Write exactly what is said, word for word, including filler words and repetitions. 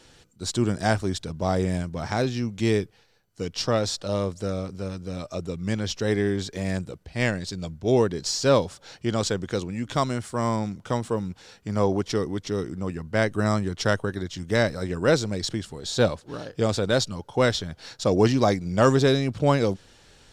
the student athletes to buy in, but how did you get the trust of the the the of the administrators and the parents and the board itself? You know what I'm saying? Because when you coming from come from, you know, with your with your you know your background, your track record that you got, like your resume speaks for itself. Right. You know what I'm saying? That's no question. So was you like nervous at any point of